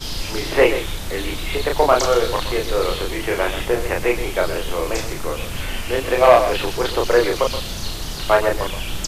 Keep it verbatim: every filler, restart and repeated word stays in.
dos mil seis, el diecisiete coma nueve por ciento de los servicios de asistencia técnica de electrodomésticos no entregaban presupuesto previo por España.